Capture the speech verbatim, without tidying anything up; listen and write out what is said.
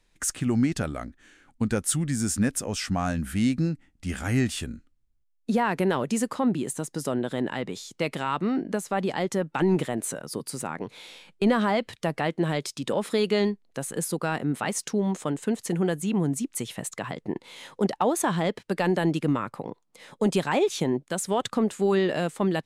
sechs Kilometer lang. Und dazu dieses Netz aus schmalen Wegen, die Railchen. Ja, genau, diese Kombi ist das Besondere in Albig. Der Graben, das war die alte Banngrenze sozusagen. Innerhalb, da galten halt die Dorfregeln, das ist sogar im Weistum von fünfzehnhundertsiebenundsiebzig festgehalten. Und außerhalb begann dann die Gemarkung. Und die Railchen, das Wort kommt wohl äh, vom Latein